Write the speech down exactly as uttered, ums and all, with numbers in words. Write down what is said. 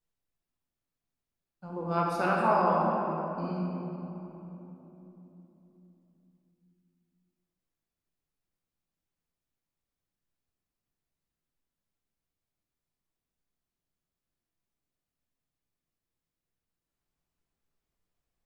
هو بصراحة. مم.